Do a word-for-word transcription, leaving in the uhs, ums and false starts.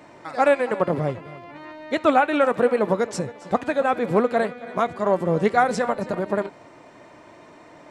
अरे नहीं मोटा भाई ये तो लाडीलो रो प्रेमीलो भगत छे भक्त कदापि भूल करे माफ करવો પડો અધિકાર છે માટે તમે પણ